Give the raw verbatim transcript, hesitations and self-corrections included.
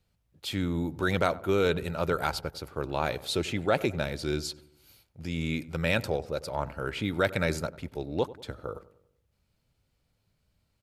to bring about good in other aspects of her life. So she recognizes the, the mantle that's on her. She recognizes that people look to her.